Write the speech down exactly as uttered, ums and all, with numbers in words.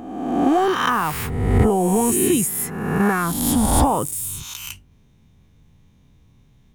one half plus one sixth na two thirds.